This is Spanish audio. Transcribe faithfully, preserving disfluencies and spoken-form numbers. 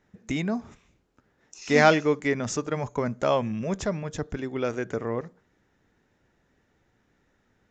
Tino, que es algo que nosotros hemos comentado en muchas, muchas películas de terror.